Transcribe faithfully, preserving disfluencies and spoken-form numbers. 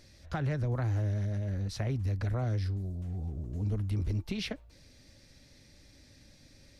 قال هذا وراه سعيد قراج ونور الدين بنتيشة.